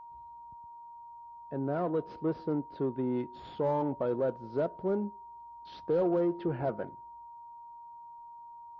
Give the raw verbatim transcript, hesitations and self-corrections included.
And now let's listen to the song by Led Zeppelin, Stairway to Heaven.